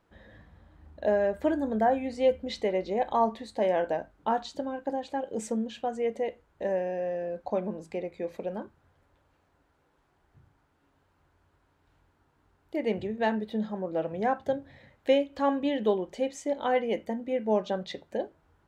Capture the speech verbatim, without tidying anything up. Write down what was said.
Eee, fırınımı da yüz yetmiş dereceye alt üst ayarda açtım arkadaşlar. Isınmış vaziyete eee, koymamız gerekiyor fırına. Dediğim gibi ben bütün hamurlarımı yaptım ve tam bir dolu tepsi ayrıyetten bir borcam çıktı.